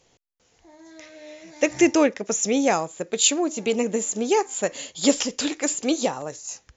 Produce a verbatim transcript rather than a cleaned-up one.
так ты только посмеялся почему тебе иногда смеяться если только смеялась